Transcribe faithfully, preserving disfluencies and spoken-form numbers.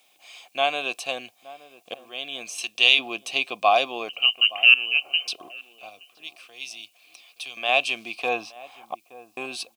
Nine out of ten Iranians today would take a Bible or take a Bible. It's uh, pretty crazy to imagine because it was